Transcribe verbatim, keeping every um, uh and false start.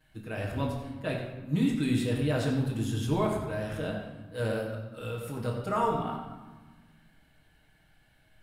te krijgen. Want kijk, nu kun je zeggen, ja, ze moeten dus de zorg krijgen uh, uh, voor dat trauma.